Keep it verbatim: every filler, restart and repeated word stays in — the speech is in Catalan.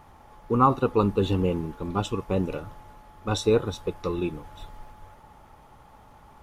Un altre plantejament que em va sorprendre va ser respecte al Linux.